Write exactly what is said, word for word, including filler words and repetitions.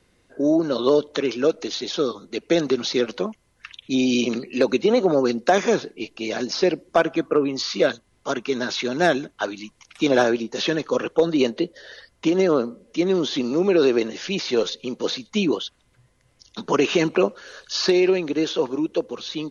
uno, dos, tres lotes, eso depende, ¿no es cierto? Y lo que tiene como ventajas es que al ser parque provincial, parque nacional, tiene las habilitaciones correspondientes, tiene, tiene un sinnúmero de beneficios impositivos. Por ejemplo, cero ingresos brutos por cinco